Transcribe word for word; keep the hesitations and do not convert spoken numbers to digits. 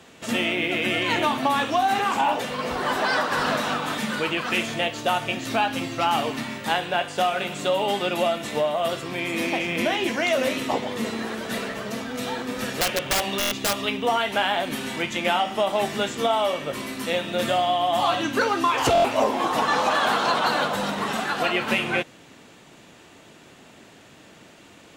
See? They're not my words! Oh. With your fishnet stocking strapping trout and that sardine soul that once was me. It's me, really? Oh. Like a bumbling, stumbling blind man reaching out for hopeless love in the dark. Oh, you ruined my soul! With your fingers